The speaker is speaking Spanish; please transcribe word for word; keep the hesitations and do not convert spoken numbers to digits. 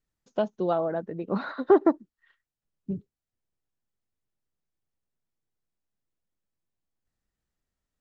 Estás tú ahora, te digo.